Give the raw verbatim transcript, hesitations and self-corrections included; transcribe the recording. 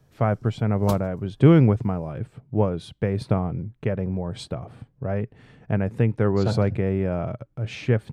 five percent of what I was doing with my life was based on getting more stuff, right? And I think there was exactly. like a uh, a shift